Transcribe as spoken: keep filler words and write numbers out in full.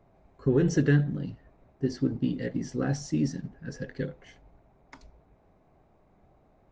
Coincidentally, this would be Eddie's last season as head coach.